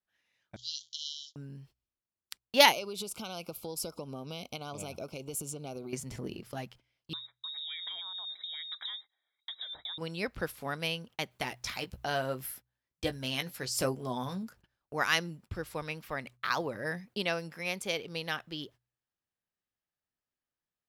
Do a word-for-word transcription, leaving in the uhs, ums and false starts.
Um, yeah, it was just kind of like a full circle moment. And I was yeah. like, okay, this is another reason to leave. Like, when you're performing at that type of demand for so long, where I'm performing for an hour, you know, and granted, it may not be